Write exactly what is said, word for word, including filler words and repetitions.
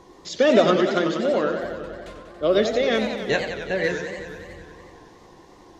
Spend a hundred times more. Oh, there's Dan. Yep, there he is.